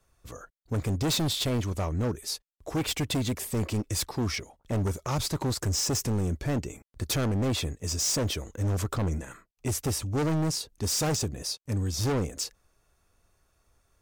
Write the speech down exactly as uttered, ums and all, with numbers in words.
When conditions change without notice, quick strategic thinking is crucial, and with obstacles consistently impending, determination is essential in overcoming them. It's this willingness, decisiveness, and resilience